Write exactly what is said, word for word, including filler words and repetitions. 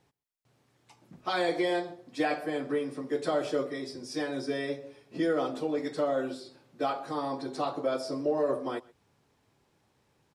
Hi again, Jack Van Breen from Guitar Showcase in San Jose, here on Totally Guitars dot com to talk about some more of my